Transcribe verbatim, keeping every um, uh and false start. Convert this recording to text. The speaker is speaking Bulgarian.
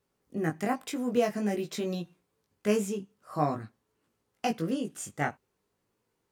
Натрапчиво бяха наричани тези хора. Ето ви и цитат.